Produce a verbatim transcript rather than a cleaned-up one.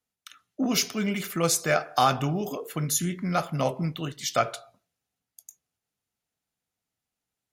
Ursprünglich floss der Adour von Süden nach Norden durch die Stadt.